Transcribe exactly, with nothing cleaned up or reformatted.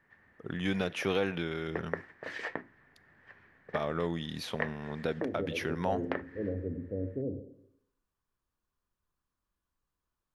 lieu naturel de bah, là où ils sont d'hab- Oui, voilà, c'est habituellement. c'est- ouais, leurs habitants naturels.